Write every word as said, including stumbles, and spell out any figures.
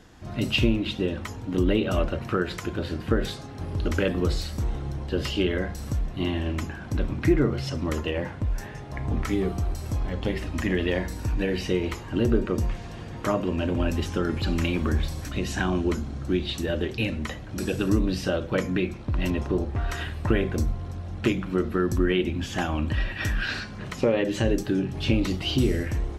I changed the, the layout at first, because at first the bed was just here and the computer was somewhere there. The computer, I placed the computer there. There's a, a little bit of a problem. I don't want to disturb some neighbors. My sound would reach the other end because the room is uh, quite big and it will create a big reverberating sound. So I decided to change it here